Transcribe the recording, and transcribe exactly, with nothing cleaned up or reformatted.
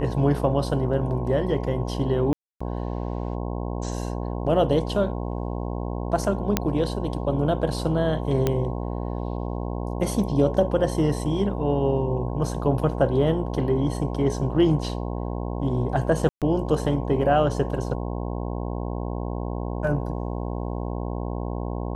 es muy famoso a nivel mundial y acá en Chile... Uh, bueno, de hecho, pasa algo muy curioso de que cuando una persona eh, es idiota, por así decir, o no se comporta bien, que le dicen que es un Grinch. Y hasta ese punto se ha integrado ese personaje.